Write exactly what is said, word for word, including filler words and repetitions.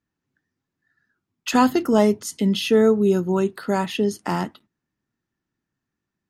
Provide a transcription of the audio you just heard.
Traffic lights ensure we avoid crashes at